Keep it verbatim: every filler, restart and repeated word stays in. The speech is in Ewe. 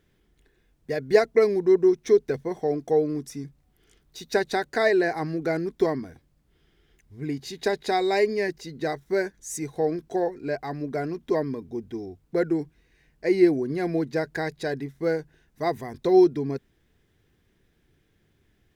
biabia kple ŋuɖoɖo tso teƒe xɔŋkɔwo ŋuti. Tsitsatsa kae le amuganutoa me? Ʋli tsitsatsa lae nye tsidzaƒe si xɔ ŋkɔ le amuganutoa me godoo kpeɖo eye wònye modzaka tsaɖiƒe vavãtɔwo dometɔ.